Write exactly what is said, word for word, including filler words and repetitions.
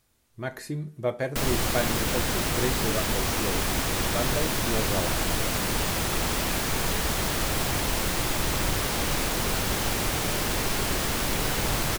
Màxim va perdre Hispània poc després davant dels gots, els vàndals i els alans.